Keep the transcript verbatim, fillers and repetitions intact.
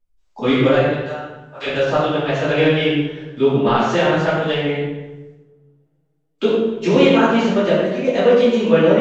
कोई बड़ा ही नहीं था। अगले दस सालों में ऐसा लगेगा कि लोग मार्स से आना स्टार्ट हो जाएंगे। तो जो ये बात ये समझ जाता है कि एवर चेंजिंग वर्ल्ड